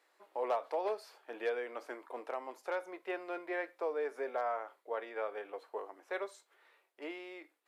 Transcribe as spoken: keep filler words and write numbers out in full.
Hola a todos, el día de hoy nos encontramos transmitiendo en directo desde la guarida de los juegameseros y